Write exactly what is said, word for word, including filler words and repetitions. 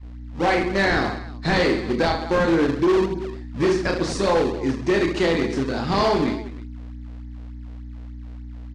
right now. Hey, without further ado, this episode is dedicated to the homie